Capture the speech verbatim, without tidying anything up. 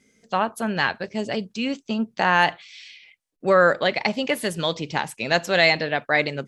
thoughts on that, because I do think that we're like, I think it says multitasking. That's what I ended up writing the